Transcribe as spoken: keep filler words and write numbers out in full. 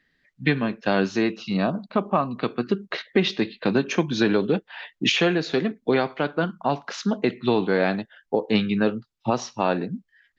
Bir miktar zeytinyağı, kapağını kapatıp kırk beş dakikada çok güzel oluyor. E, Şöyle söyleyeyim, o yaprakların alt kısmı etli oluyor, yani o enginarın has halini.